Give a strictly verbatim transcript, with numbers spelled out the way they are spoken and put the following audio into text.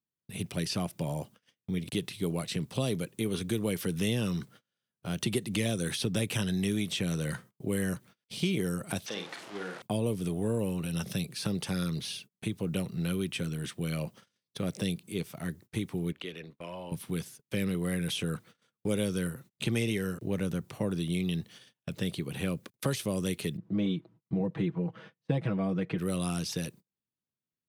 He'd play softball, and we'd get to go watch him play. But it was a good way for them uh, to get together, so they kind of knew each other. Where here, I think we're all over the world, and I think sometimes people don't know each other as well. So I think if our people would get involved with family awareness or what other committee or what other part of the union, I think it would help. First of all, they could meet more people. Second of all, they could realize that